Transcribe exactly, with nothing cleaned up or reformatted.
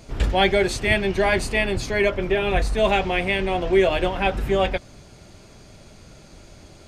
When I go to stand and drive, standing straight up and down, I still have my hand on the wheel. I don't have to feel like I'm